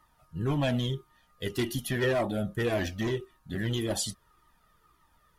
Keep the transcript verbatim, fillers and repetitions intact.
Nomani était titulaire d'un Ph.D. de l'université.